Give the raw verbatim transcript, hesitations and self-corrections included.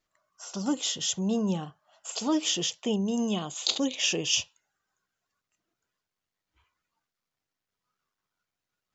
Слышишь меня? Слышишь ты меня? Слышишь?